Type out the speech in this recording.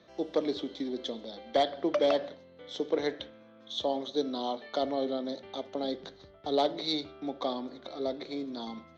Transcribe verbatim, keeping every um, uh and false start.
ਉੱਪਰਲੀ ਸੂਚੀ ਦੇ ਵਿੱਚ ਆਉਂਦਾ ਹੈ। Back to back super hit songs ਦੇ ਨਾਲ ਕਰਨ ਔਜਲਾ ਨੇ ਆਪਣਾ ਇੱਕ ਅਲੱਗ ਹੀ ਮੁਕਾਮ, ਇੱਕ ਅਲੱਗ ਹੀ ਨਾਮ